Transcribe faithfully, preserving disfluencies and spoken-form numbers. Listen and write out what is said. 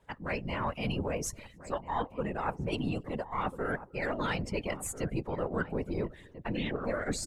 right now anyways, so I'll put it off. Maybe you could offer airline tickets to people that work with you. I mean, there are